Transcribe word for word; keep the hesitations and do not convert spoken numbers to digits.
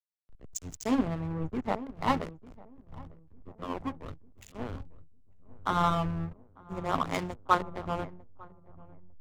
It's insane. I mean, we do have habits. We go overboard. Um, you know, and the part of it